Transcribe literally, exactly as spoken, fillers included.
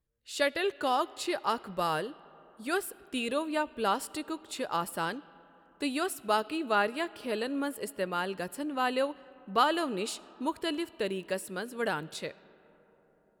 Shuttle کاک چھِ اکھ بال یۄس تیٖرو یا پلاسٹکُک چھِ آسان تہٕ یۄس باقی واریاہ کھیلن منٛز استعمال گژھَن والٮ۪و بالَو نِش مختلف طریقَس منٛز وُڑان چھِ۔